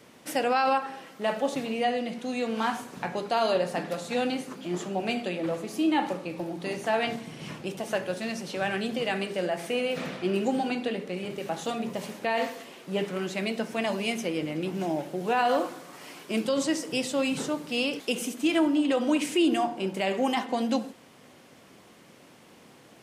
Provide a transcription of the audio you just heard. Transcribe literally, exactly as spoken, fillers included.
Observaba la posibilidad de un estudio más acotado de las actuaciones en su momento y en la oficina, porque como ustedes saben, estas actuaciones se llevaron íntegramente en la sede, en ningún momento el expediente pasó en vista fiscal y el pronunciamiento fue en audiencia y en el mismo juzgado. Entonces eso hizo que existiera un hilo muy fino entre algunas conductas